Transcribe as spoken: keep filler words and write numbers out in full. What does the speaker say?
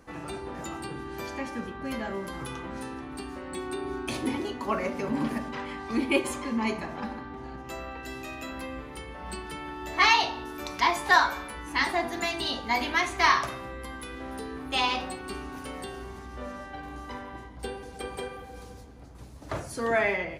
来た人びっくりだろうな。何これって思う。嬉しくないかな。はい、ラストさんさつめになりました。でそれ